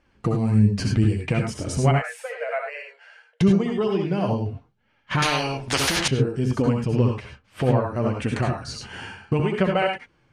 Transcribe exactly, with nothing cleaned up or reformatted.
going to be against us. When I say that, I mean, do we really know how the future is going to look for electric cars? When we come back,